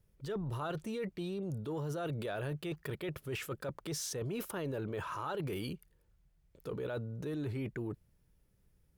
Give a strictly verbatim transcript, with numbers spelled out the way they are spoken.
जब भारतीय टीम दो हज़ार ग्यारह के क्रिकेट विश्व कप के सेमीफ़ाइनल में हार गई तो मेरा दिल ही टूट